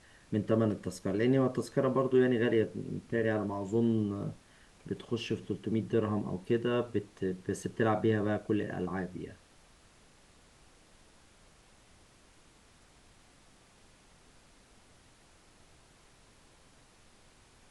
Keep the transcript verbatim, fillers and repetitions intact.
من تمن التذكرة، لأن هو التذكرة برضو يعني غالية، بالتالي على ما أظن بتخش في تلتمية درهم أو كده، بت... بس بتلعب بيها بقى كل الألعاب يعني.